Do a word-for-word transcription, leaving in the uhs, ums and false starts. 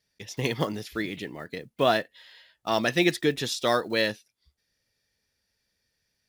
biggest name on this free agent market. But um, I think it's good to start with